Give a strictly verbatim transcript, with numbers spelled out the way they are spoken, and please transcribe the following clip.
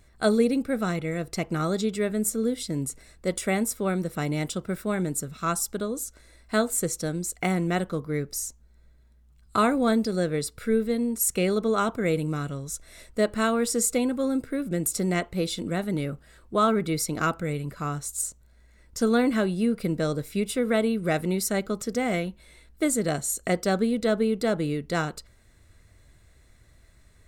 a leading provider of technology-driven solutions that transform the financial performance of hospitals, health systems, and medical groups. R one delivers proven, scalable operating models that power sustainable improvements to net patient revenue while reducing operating costs. To learn how you can build a future-ready revenue cycle today, visit us at w w w dot